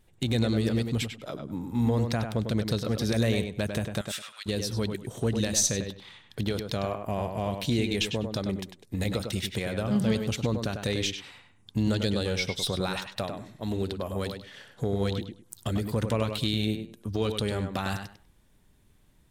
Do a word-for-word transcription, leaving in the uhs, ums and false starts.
Igen, ami, amit most mondtál, pont amit az, amit az elején betettem, hogy ez hogy, hogy lesz egy, hogy ott a, a, a kiégés mondta, mint negatív példa, uh-huh. amit most mondtál te is, nagyon-nagyon sokszor láttam a múltban, hogy, hogy amikor valaki volt olyan bát,